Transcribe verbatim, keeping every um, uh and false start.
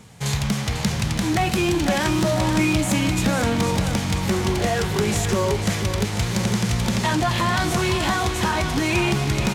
Making memories eternal through every stroke, and the hands we held tightly